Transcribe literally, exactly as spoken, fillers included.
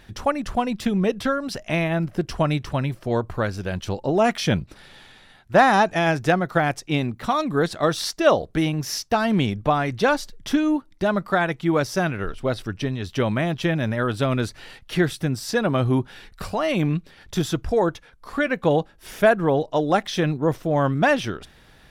twenty twenty-two midterms and the twenty twenty-four presidential election. That as Democrats in Congress are still being stymied by just two Democratic U S senators, West Virginia's Joe Manchin and Arizona's Kyrsten Sinema, who claim to support critical federal election reform measures.